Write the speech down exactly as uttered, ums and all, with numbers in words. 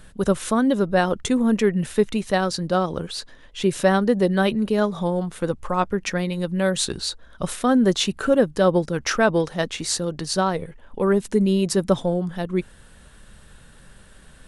With a fund of about two hundred fifty thousand dollars, she founded the Nightingale Home for the Proper Training of Nurses, a fund that she could have doubled or trebled had she so desired, or if the needs of the home had re-